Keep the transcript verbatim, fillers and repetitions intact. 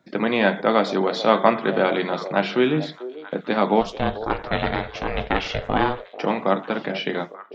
mõni aeg tagasi U S A kantripealinnas Nashville'is, et teha koostööd John Carter Cashiga.